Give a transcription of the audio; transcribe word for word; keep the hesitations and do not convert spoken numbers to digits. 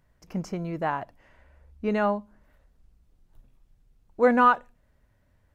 continue that. You know, we're not